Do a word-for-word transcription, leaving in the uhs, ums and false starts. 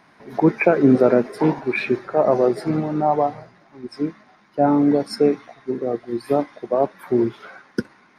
guca inzaratsi gushika abazimu n abanzi cyangwa se kuraguza ku bapfuye